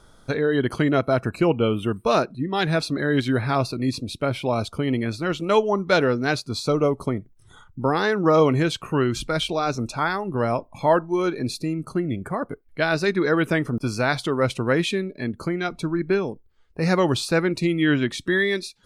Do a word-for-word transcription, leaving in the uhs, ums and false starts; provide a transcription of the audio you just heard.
the area to clean up after Killdozer, but you might have some areas of your house that need some specialized cleaning, as there's no one better than that's DeSoto Cleaning. Brian Rowe and his crew specialize in tile and grout, hardwood, and steam cleaning carpet. Guys, they do everything from disaster restoration and cleanup to rebuild. They have over seventeen years experience